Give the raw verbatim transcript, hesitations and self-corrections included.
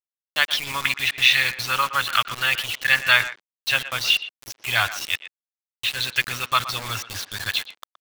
jakim moglibyśmy się wzorować, albo na jakich trendach czerpać inspirację. Myślę, że tego za bardzo u nas nie słychać.